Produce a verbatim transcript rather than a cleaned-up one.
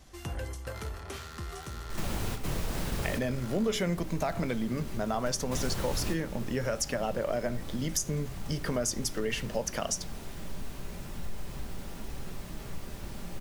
Einen wunderschönen guten Tag, meine Lieben. Mein Name ist Thomas Leskowski und ihr hört gerade euren liebsten E-Commerce Inspiration Podcast.